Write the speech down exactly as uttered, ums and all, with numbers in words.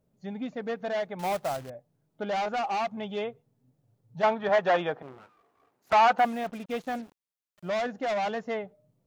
जिंदगी से बेहतर है कि मौत आ जाए। तो लिहाजा आपने ये जंग जो है जारी रखनी है। साथ हमने एप्लीकेशन लॉयर्स के हवाले से